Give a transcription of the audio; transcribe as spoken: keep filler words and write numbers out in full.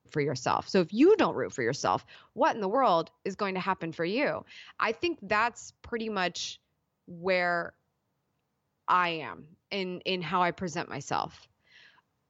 for yourself. So if you don't root for yourself, what in the world is going to happen for you? I think that's pretty much where I am in, in how I present myself.